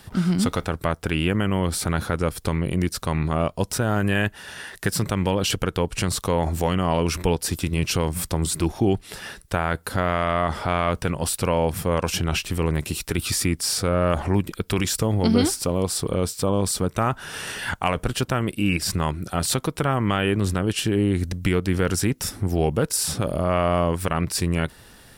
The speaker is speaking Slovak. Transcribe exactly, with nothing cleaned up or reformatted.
Mm-hmm. Sokotar patrí Jemenu, sa nachádza v tom Indickom oceáne. Keď som tam bol ešte pred tou občianskou vojnou, ale už bolo cítiť niečo v tom vzduchu, tak ten ostrov ročne navštívilo nejakých tritisíc ľudí, turistov vôbec mm-hmm. z, celého, z celého sveta. Ale prečo tam ísť? No, Sokotra má jednu z najväčších biodiverzít vôbec v rámci nejak